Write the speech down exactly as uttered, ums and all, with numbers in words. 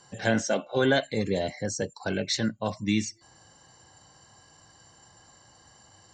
The Pensacola area has a collection of these